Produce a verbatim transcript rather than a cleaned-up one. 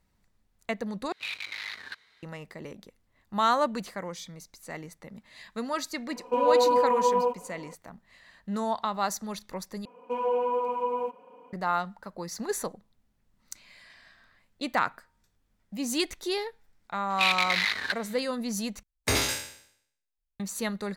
Этому тоже, мои коллеги. Мало быть хорошими специалистами. Вы можете быть очень хорошим специалистом, но о вас может просто не... Тогда какой смысл? Итак, визитки. А, раздаем визитки всем только